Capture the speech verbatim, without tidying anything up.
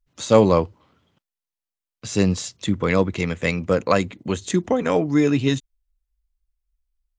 solo since two point oh became a thing, but like, was two point oh really his